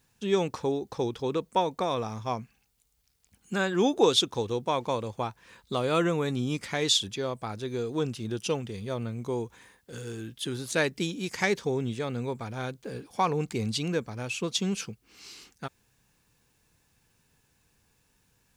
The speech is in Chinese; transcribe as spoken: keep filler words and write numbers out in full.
是用口口头的报告啦哈。那如果是口头报告的话，老幺认为你一开始就要把这个问题的重点要能够呃，就是在第一开头你就要能够把它呃画龙点睛的把它说清楚啊。